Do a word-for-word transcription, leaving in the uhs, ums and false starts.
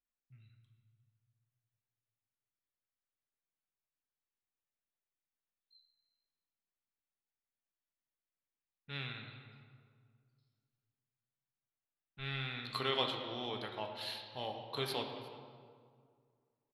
음. 음. 음, 그래가지고 내가, 어, 그래서